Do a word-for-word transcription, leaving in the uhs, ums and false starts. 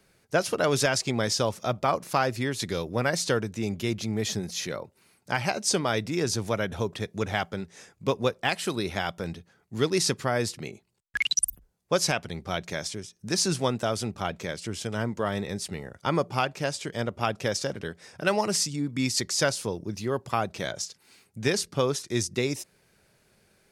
That's what I was asking myself about five years ago when I started the Engaging Missions show. I had some ideas of what I'd hoped would happen, but what actually happened really surprised me. What's happening, podcasters? This is one thousand Podcasters, and I'm Brian Ensminger. I'm a podcaster and a podcast editor, and I want to see you be successful with your podcast. This post is day three.